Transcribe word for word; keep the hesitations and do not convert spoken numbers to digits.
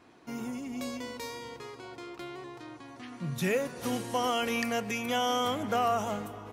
जे तू पानी नदियां दा